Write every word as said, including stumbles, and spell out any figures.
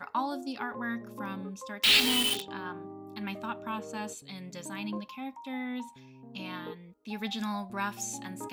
all of the artwork from start to finish, um, and my thought process in designing the characters and the original roughs and sketches